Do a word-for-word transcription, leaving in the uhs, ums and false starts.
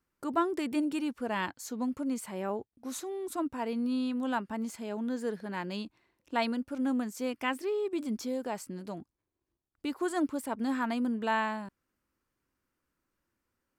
गोबां दैदेनगिरिफोरा सुबुंफोरनि सायाव गुसुं समफारिनि मुलाम्फानि सायाव नोजोर होनानै लाइमोनफोरनो मोनसे गाज्रि बिदिन्थि होगासिनो दं। बेखौ जों फोसाबनो हानायमोनब्ला!